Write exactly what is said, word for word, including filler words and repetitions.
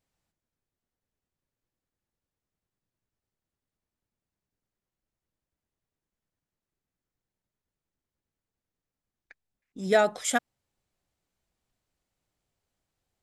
Ya kuşak